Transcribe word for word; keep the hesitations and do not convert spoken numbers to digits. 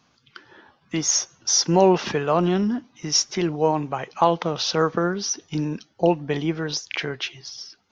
This small phelonion is still worn by altar servers in Old Believers churches.